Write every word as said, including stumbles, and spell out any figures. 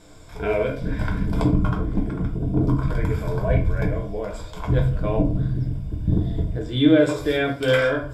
out of it. Try to get the light right. Oh boy, it's difficult. There's a U S stamp there.